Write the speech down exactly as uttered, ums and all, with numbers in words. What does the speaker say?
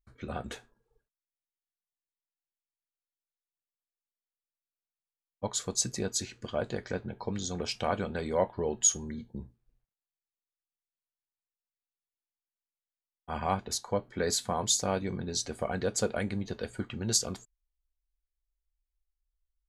geplant. Oxford City hat sich bereit erklärt, in der kommenden Saison das Stadion an der York Road zu mieten. Aha, das Court Place Farm Stadium, in das sich der Verein derzeit eingemietet hat, erfüllt die Mindestanforderungen